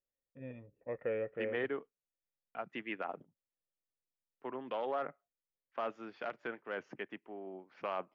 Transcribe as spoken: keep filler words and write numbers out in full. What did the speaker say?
Hum, ok, ok, ok. Primeiro, atividade. Por um dólar fazes Arts and Crafts, que é tipo, sei lá,